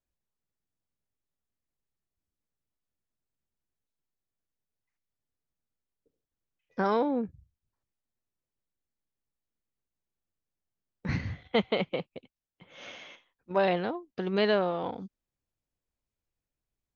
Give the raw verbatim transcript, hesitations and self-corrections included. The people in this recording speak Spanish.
Oh. Bueno, primero,